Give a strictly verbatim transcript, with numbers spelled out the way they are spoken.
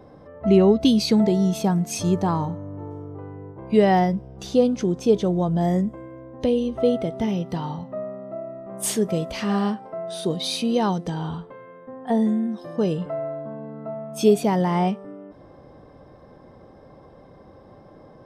刘弟兄的意向祈祷，愿天主借着我们卑微的代祷，赐给他所需要的恩惠。接下来